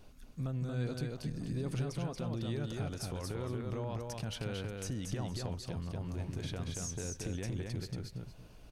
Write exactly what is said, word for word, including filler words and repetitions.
Men, Men jag, tycker, jag, tycker, jag får känslan att det ändå ger ett härligt svar. Det är väl bra att kanske tiga om saker om det inte känns tillgängligt just nu.